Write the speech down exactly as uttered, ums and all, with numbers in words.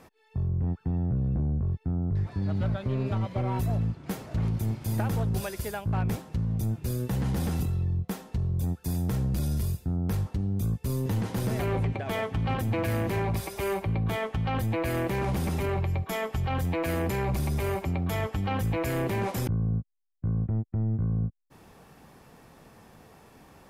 Nablatan yung nakabarako. Tapos bumalik silang kami. Ayan, dapat.